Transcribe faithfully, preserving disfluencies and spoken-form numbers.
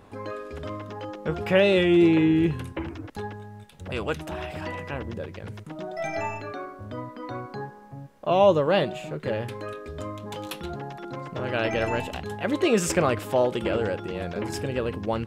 Okay. Wait, what? I gotta read that again. Oh, the wrench. Okay. So now I gotta get a wrench. Everything is just gonna like fall together at the end. I'm just gonna get like one